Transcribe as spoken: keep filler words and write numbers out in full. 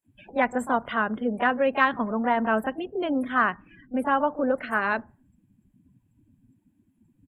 อยากจะสอบถามถึงการบริการของโรงแรมเราสักนิดนึงค่ะไม่ทราบว่าคุณลูกค้า